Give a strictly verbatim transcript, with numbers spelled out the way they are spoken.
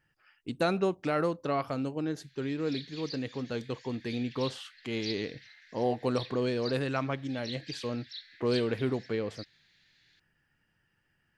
Y tanto, claro, trabajando con el sector hidroeléctrico tenés contactos con técnicos que, o con los proveedores de las maquinarias que son proveedores europeos.